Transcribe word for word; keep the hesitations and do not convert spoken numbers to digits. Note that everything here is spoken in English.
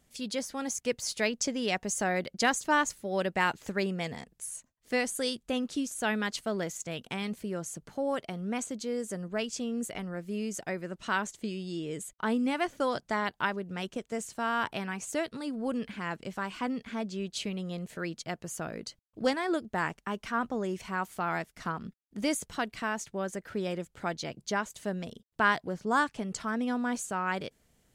If you just want to skip straight to the episode, just fast forward about three minutes. Firstly, thank you so much for listening and for your support and messages and ratings and reviews over the past few years. I never thought that I would make it this far, and I certainly wouldn't have if I hadn't had you tuning in for each episode. When I look back, I can't believe how far I've come. This podcast was a creative project just for me, but with luck and timing on my side, it